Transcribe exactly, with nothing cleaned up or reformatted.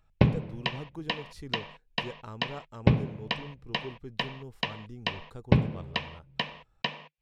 এটা দুর্ভাগ্যজনক ছিল যে আমরা আমাদের নতুন প্রকল্পের জন্য ফাণ্ডিং রক্ষা করতে পারলাম না।